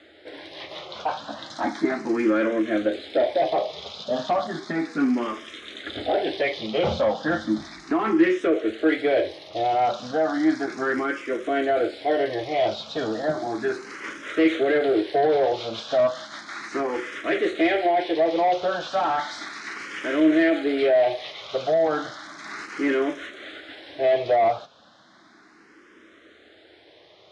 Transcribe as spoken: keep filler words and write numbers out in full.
I can't believe I don't have that stuff out. I'll just take some, uh, I'll just take some dish soap. Here's some, Dawn dish soap is pretty good. Uh, if you've ever used it very much, you'll find out it's hard on your hands too. It will just take whatever the oils and stuff. So I just hand wash it like an old pair of socks. I don't have the, uh, the board, you know, and, uh,